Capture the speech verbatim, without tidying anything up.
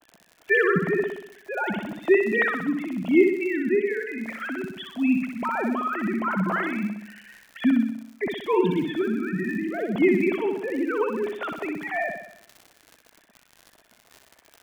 Get in there and kind of tweak my mind and my brain to expose me to a new identity, right? Give me hope that, you know what, there's something past.